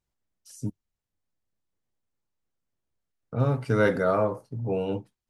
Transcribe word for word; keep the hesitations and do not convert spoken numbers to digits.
Sim. Ah, que legal, que bom.